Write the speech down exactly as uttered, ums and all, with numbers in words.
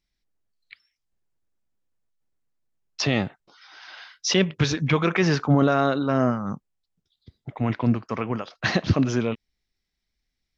Sí, sí, pues yo creo que ese es como la, la, como el conducto regular, por decirlo.